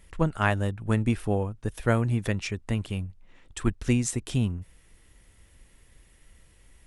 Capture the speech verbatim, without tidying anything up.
one eyelid when before the throne he ventured thinking 'twould please the king.